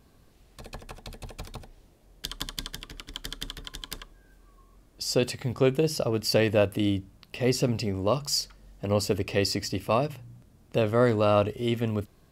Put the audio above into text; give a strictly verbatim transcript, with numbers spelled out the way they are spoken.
So to conclude this, I would say that the K seventeen Lux and also the K sixty-five, they're very loud even with